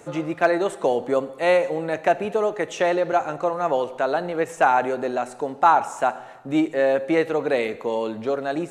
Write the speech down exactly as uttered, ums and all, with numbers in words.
Oggi di Caleidoscopio è un capitolo che celebra ancora una volta l'anniversario della scomparsa di eh, Pietro Greco, il giornalista